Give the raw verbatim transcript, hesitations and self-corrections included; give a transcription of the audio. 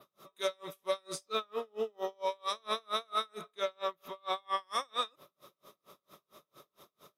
فسواك فعدل